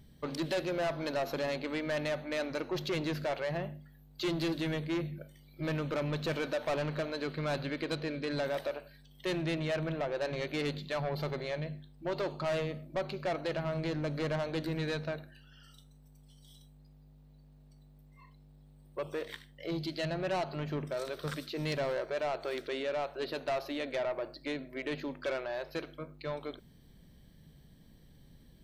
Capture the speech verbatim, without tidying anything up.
और जिद्दां कि मैं अपने दस रहा कि भाई मैंने अपने अंदर कुछ चेंजेस कर रहे हैं। चेंजेस जिवें कि मैनू ब्रह्मचर्य का पालन करना, जो कि मैं अज भी कहता तीन दिन लगातार तीन दिन यार मैंने लगता नहीं है कि ये चीज़ां हो सकदियां ने, बहुत औखा है। बाकी करते रहांगे, लगे रहांगे जिन्नी देर तक बाबे यही चीज़ां ना मैं रात नूं शूट करदा। देखो पिछे नेरा होया पे, रात होई पई है, रात दे शायद दस या ग्यारह बज के वीडियो शूट करन आया सिर्फ क्यों क्योंकि